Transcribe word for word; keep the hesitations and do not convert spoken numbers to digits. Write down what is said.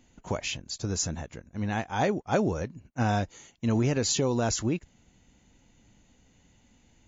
questions to the Sanhedrin. I mean, I, I, I would. Uh, you know, we had a show last week